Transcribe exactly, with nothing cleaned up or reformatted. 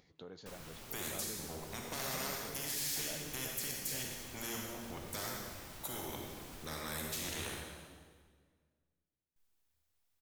Los eran responsables de los